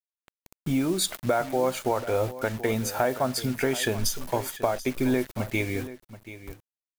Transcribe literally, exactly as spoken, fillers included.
Used backwash water contains high concentrations of particulate material.